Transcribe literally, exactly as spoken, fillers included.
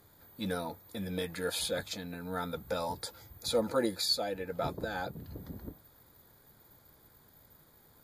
you know, in the midriff section and around the belt. So I'm pretty excited about that.